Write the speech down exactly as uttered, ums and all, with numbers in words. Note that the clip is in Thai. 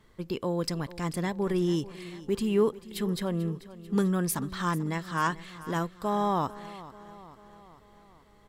เรดิโอจังหวัดกาญจนบุรีวิทยุชุมชนเมืองนนท์สัมพันธ์นะคะแล้วก็